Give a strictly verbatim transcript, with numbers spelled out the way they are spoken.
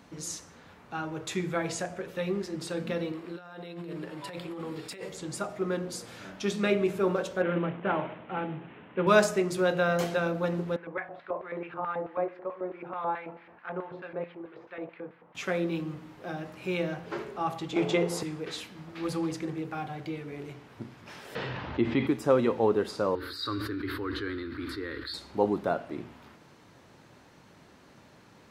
Uh, were two very separate things, and so getting learning and, and taking on all the tips and supplements just made me feel much better in myself. Um, the worst things were the, the when, when the reps got really high, the weights got really high, and also making the mistake of training uh, here after jiu-jitsu, which was always going to be a bad idea, really. If you could tell your older self something before joining B T X, what would that be?